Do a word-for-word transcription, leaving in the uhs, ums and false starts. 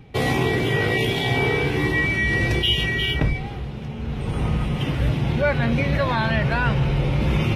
രണ്ടീടെ വാങ്ങേട്ടാ